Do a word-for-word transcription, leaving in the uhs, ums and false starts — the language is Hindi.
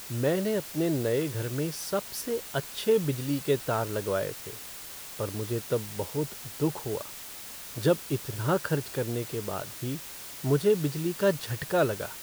मैंने अपने नए घर में सबसे अच्छे बिजली के तार लगवाए थे, पर मुझे तब बहुत दुख हुआ जब इतना खर्च करने के बाद भी मुझे बिजली का झटका लगा।